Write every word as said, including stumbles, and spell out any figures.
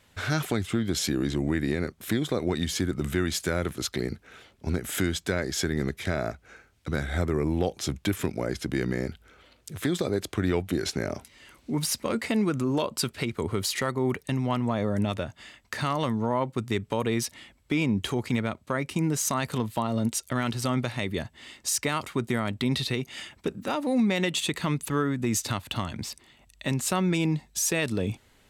Halfway through the series already, and it feels like what you said at the very start of this, Glenn, on that first day sitting in the car, about how there are lots of different ways to be a man. It feels like that's pretty obvious now. We've spoken with lots of people who have struggled in one way or another. Carl and Rob with their bodies, Ben talking about breaking the cycle of violence around his own behaviour, Scout with their identity, but they've all managed to come through these tough times. And some men, sadly,